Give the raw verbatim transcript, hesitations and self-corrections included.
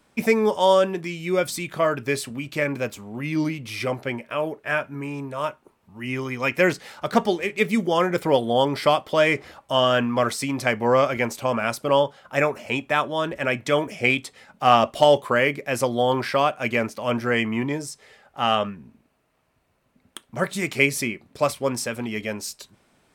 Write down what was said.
Anything on the U F C card this weekend that's really jumping out at me? Not really. Like, there's a couple, if you wanted to throw a long shot play on Marcin Tybura against Tom Aspinall, I don't hate that one, and I don't hate uh, Paul Craig as a long shot against Andre Muniz. Um, Mark Diakese, plus one seventy against